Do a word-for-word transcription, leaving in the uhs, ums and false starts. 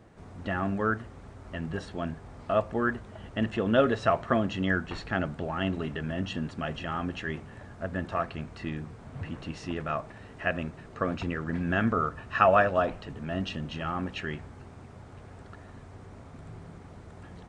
downward and this one upward. And if you'll notice how ProEngineer just kind of blindly dimensions my geometry, I've been talking to P T C about having ProEngineer remember how I like to dimension geometry.